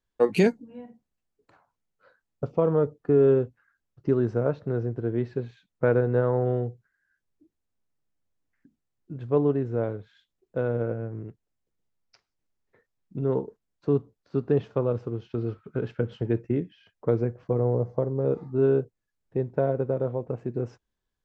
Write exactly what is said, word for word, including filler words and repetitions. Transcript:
É o quê? A forma que utilizaste nas entrevistas para não desvalorizares. ahm, no, tu, tu tens de falar sobre os teus as- aspectos negativos, quais é que foram a forma de tentar dar a volta à situação.